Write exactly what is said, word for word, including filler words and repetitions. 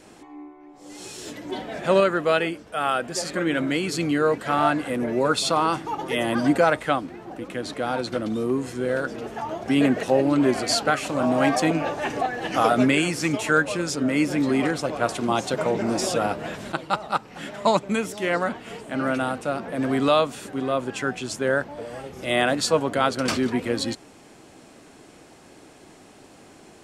Hello everybody, uh, this is going to be an amazing Eurocon in Warsaw, and you got to come because God is going to move there. Being in Poland is a special anointing. Uh, amazing churches, amazing leaders like Pastor Maciek holding this, uh, holding this camera, and Renata, and we love we love the churches there, and I just love what God's going to do because He's